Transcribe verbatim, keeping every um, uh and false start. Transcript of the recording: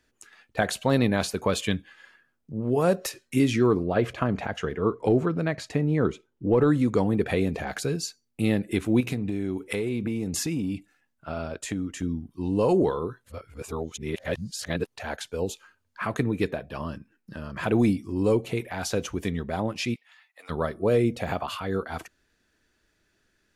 Tax Planning asks the question, what is your lifetime tax rate? Or over the next ten years, what are you going to pay in taxes? And if we can do A, B, and C uh, to to lower the tax bills, how can we get that done? Um, how do we locate assets within your balance sheet in the right way to have a higher after